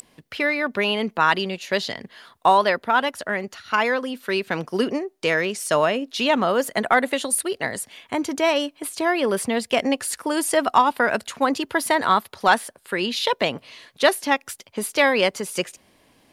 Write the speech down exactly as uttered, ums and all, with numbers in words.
Superior brain and body nutrition. All their products are entirely free from gluten, dairy, soy, G M Os, and artificial sweeteners. And today, Hysteria listeners get an exclusive offer of twenty percent off plus free shipping. Just text Hysteria to sixty.